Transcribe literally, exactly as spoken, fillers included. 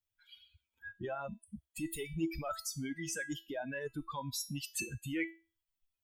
Ja, die Technik macht es möglich, sage ich gerne. Du kommst nicht direkt